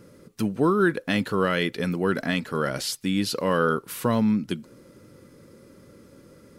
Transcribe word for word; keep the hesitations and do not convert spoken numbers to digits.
The word anchorite and the word anchoress, these are from the